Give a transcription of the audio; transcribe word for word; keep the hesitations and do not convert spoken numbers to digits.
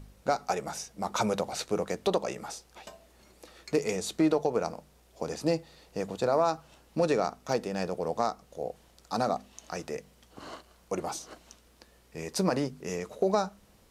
があります。まあ、カムとかスプロケットとか言います。はい、で、えー、スピードコブラの方ですね。えー、こちらは文字が書いていないところがこう穴が開いております。えー、つまり、えー、ここが